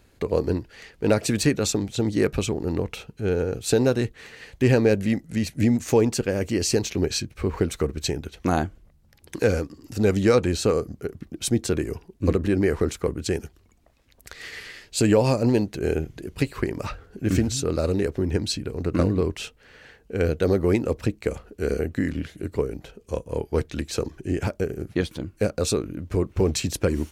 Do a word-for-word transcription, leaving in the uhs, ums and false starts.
men, men aktiviteter som, som ger personen något. Uh, sen är det det här med att vi, vi, vi får inte reagera känslomässigt på självskadebeteendet. Nej. Uh, för när vi gör det så smittar det ju mm. och då blir det mer självskadebeteende. Så jag har använt uh, prickschema. Det mm. finns att ladda ner på min hemsida under mm. downloads. Uh, där man går in och prickar uh, gul, grönt och, och rött liksom. I, uh, Just det. Ja, alltså på, på en tidsperiod